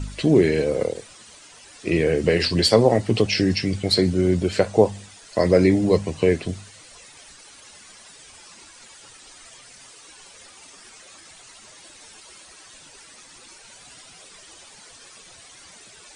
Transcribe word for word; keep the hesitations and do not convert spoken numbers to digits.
tout. Et, euh, et euh, ben, je voulais savoir un peu, toi, tu, tu me conseilles de, de faire quoi? Enfin, d'aller où à peu près et tout.